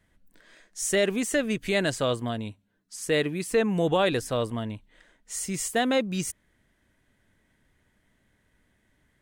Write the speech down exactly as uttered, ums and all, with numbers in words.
سرویس وی پی ان سازمانی، سرویس موبایل سازمانی، سیستم بیست